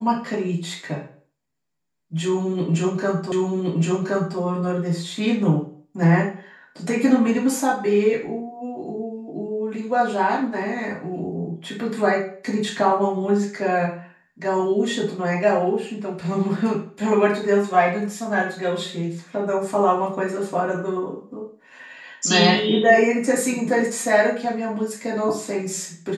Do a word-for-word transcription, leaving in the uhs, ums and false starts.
uma crítica de um, de um cantor, de um, de um cantor nordestino, né? Tu tem que, no mínimo, saber o, o, o linguajar, né? O, tipo, tu vai criticar uma música gaúcha, tu não é gaúcho, então, pelo, amor- pelo amor de Deus, vai no dicionário de gauchês pra não falar uma coisa fora do, do- né? E Sim. daí ele disse assim, então eles disseram que a minha música é nonsense,